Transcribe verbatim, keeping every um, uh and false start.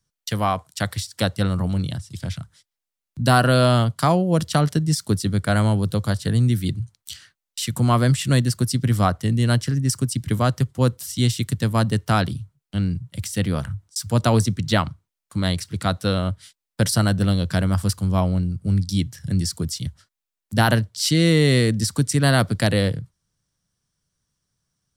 ceva ce a câștigat el în România, să zic așa. Dar ca orice altă discuție pe care am avut-o cu acel individ și cum avem și noi discuții private, din acele discuții private pot ieși câteva detalii în exterior. Se pot auzi pe geam, cum mi-a explicat persoana de lângă, care mi-a fost cumva un, un ghid în discuție. Dar ce discuțiile alea pe care